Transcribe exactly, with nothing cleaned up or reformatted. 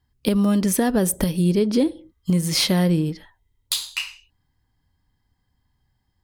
Emondi zaaba zitahiire gye nizisharira.